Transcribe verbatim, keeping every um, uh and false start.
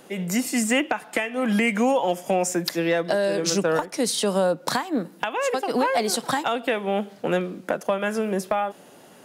est diffusée par Canal Lego en France, cette série. Euh, je crois que sur euh, Prime. Ah ouais, je crois que, Prime. Oui, elle est sur Prime. Ah ok, bon, on n'aime pas trop Amazon, mais c'est pas grave.